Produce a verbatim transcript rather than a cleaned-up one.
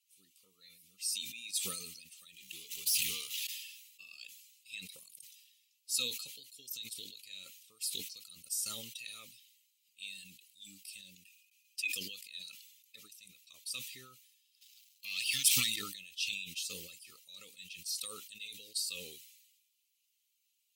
reprogramming your C Vs rather than trying to do it with your uh, hand throttle. So a couple cool things we'll look at. First, we'll click on the sound tab, and you can take a look at everything that pops up here. Uh, here's where you're going to change, so like your auto engine start enable, so